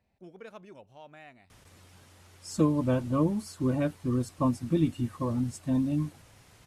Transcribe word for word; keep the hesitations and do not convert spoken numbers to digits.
กูก็ไม่ได้เข้าไปยุ่งกับพ่อแม่ไง so that those who have the responsibility for understanding